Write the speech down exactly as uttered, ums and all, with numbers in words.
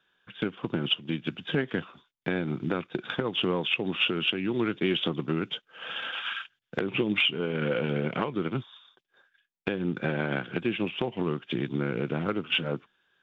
voor mensen om die te betrekken. En dat geldt zowel soms uh, zijn jongeren het eerst aan de beurt en soms uh, uh, ouderen. En uh, het is ons toch gelukt in uh, de huidige Zuid